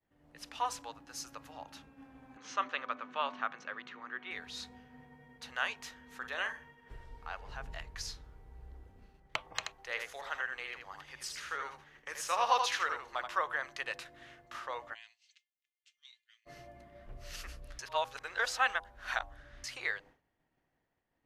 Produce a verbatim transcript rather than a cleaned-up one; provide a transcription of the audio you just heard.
It's possible that this is the vault. And something about the vault happens every two hundred years. Tonight, for dinner, I will have eggs. Day four hundred eighty-one. It's true. It's all true. My program did it. Program. Dissolved in their assignment. It's here.